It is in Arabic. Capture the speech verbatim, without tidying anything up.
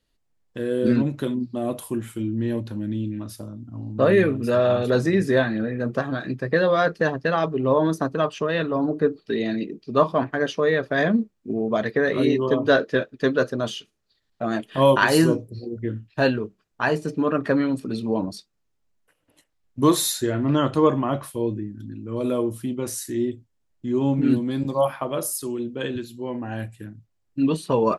آه، مم. ممكن ادخل في المية وتمانين مثلا او طيب ده مية وسبعة وسبعين. لذيذ يعني. ده انت احنا انت كده بقى ت- هتلعب اللي هو مثلا هتلعب شويه اللي هو ممكن ت- يعني تضخم حاجه شويه فاهم، وبعد كده ايه ايوه. تبدا ت... تبدا تنشف. تمام. اه عايز، بالظبط هو كده. حلو. عايز تتمرن كام يوم في الاسبوع مثلا؟ بص يعني انا يعتبر معاك فاضي، يعني اللي هو لو في بس ايه يوم امم يومين راحة بس والباقي الاسبوع معاك يعني. بص هو